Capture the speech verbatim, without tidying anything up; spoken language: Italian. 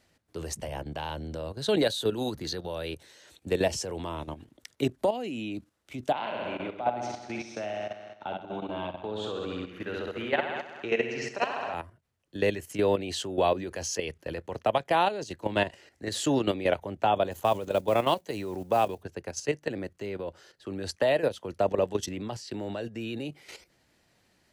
dove stai andando, che sono gli assoluti, se vuoi, dell'essere umano. E poi più tardi mio padre si iscrisse ad un corso di filosofia e registrava le lezioni su audiocassette, le portava a casa. Siccome nessuno mi raccontava le favole della buonanotte, io rubavo queste cassette, le mettevo sul mio stereo, ascoltavo la voce di Massimo Maldini